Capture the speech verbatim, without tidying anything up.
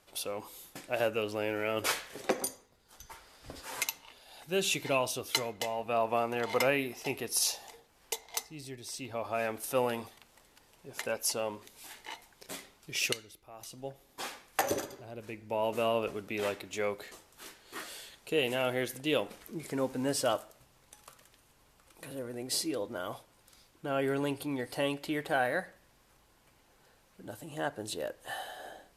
So I had those laying around. This you could also throw a ball valve on there, but I think it's, it's easier to see how high I'm filling if that's um, as short as possible. If I had a big ball valve, it would be like a joke. Okay, now here's the deal. You can open this up because everything's sealed now. Now you're linking your tank to your tire, but nothing happens yet.